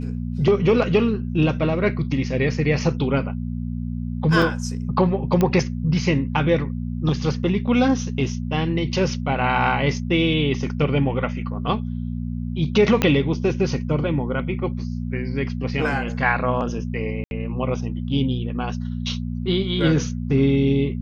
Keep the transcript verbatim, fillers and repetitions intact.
yo, yo, la, yo la palabra que utilizaría sería saturada. Como, ah, sí. como, como que dicen, a ver, nuestras películas están hechas para este sector demográfico, ¿no? ¿Y qué es lo que le gusta a este sector demográfico? Pues es explosiones, claro. carros, este, morras en bikini y demás. Y, claro. este